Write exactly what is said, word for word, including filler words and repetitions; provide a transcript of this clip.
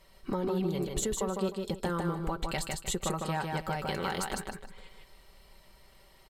Mä oon ihminen ja psykologi ja tää on mun podcast Psykologia ja kaikenlaista.